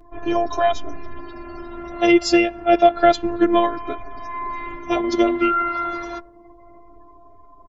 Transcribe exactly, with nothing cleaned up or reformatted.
The old Craftsman. I hate to say it, I thought Craftsman were good mowers, but that one's gonna be